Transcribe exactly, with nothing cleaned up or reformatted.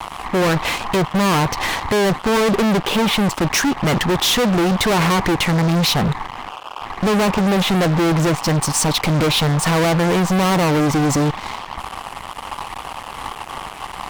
or, if not, they afford indications for treatment which should lead to a happy termination. The recognition of the existence of such conditions, however, is not always easy.